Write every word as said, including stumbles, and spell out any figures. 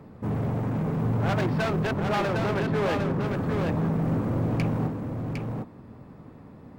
Having some difficulty with limit two.